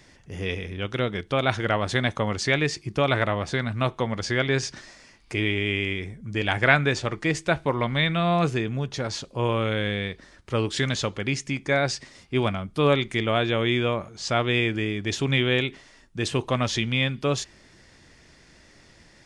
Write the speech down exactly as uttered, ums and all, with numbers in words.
Eh, yo creo que todas las grabaciones comerciales y todas las grabaciones no comerciales que de las grandes orquestas, por lo menos, de muchas eh, producciones operísticas, y bueno, todo el que lo haya oído sabe de, de su nivel, de sus conocimientos.